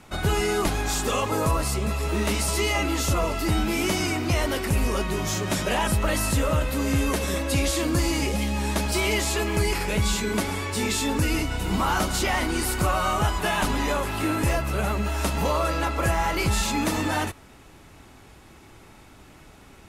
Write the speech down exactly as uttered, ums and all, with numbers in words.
Чтобы осень листьями желтыми мне накрыла душу распростертую. Тишины, тишины хочу, тишины, молчаний сколотом, легким ветром вольно пролечу над